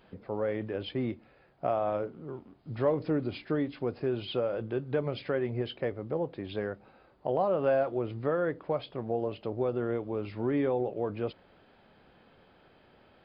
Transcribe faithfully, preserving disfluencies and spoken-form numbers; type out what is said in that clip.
parade as he uh, drove through the streets with his uh, d demonstrating his capabilities there. A lot of that was very questionable as to whether it was real or just